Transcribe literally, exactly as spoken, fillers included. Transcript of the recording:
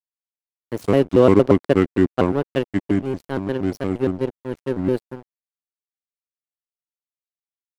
Mesela duvara bakarak parmak hareketli insanları mesela gönderip konuşabiliyorsun.